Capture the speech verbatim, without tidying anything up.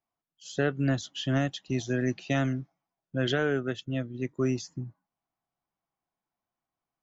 Srebrne skrzyneczki z relikwiami leżały we śnie wiekuistym.